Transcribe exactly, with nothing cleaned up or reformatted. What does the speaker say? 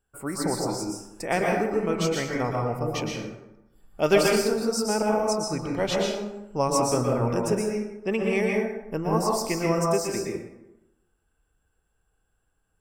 resources to adequately promote strength and optimal function. Other symptoms of somatopods include depression, loss of bone mineral density, thinning hair, and loss of skin elasticity.